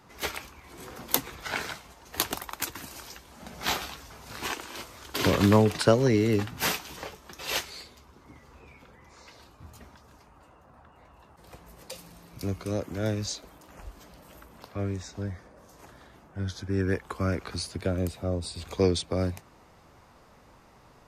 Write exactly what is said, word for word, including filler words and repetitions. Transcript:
Got an old telly here. Look at that, guys. Obviously, it has to be a bit quiet because the guy's house is close by.